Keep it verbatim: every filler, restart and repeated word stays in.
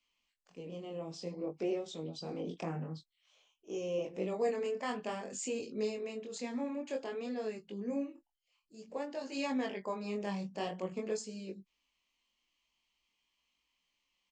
que vienen los europeos o los americanos. Eh, pero bueno, me encanta. Sí, me, me entusiasmó mucho también lo de Tulum. ¿Y cuántos días me recomiendas estar? Por ejemplo, si